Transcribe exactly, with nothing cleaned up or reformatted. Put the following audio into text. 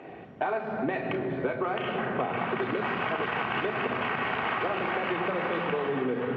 Alice Matthews, is that right? Fine. It is Miss Alice Matthews. Well, Miss Matthews, tell us first of all where you live.